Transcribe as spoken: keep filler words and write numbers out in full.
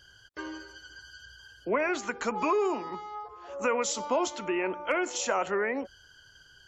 Where's the kaboom? There was supposed to be an earth-shattering...